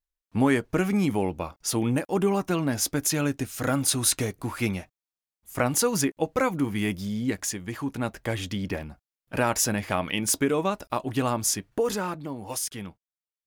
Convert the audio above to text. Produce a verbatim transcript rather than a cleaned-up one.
Moje první volba jsou neodolatelné speciality francouzské kuchyně. Francouzi opravdu vědí, jak si vychutnat každý den. Rád se nechám inspirovat a udělám si pořádnou hostinu.